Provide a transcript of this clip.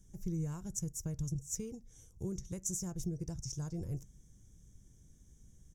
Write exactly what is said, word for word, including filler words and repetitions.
Viele Jahre, seit zweitausendzehn, und letztes Jahr habe ich mir gedacht, ich lade ihn einfach